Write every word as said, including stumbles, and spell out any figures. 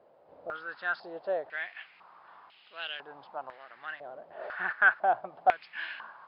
There's the chance that you take, right? Glad I didn't spend a lot of money on it. But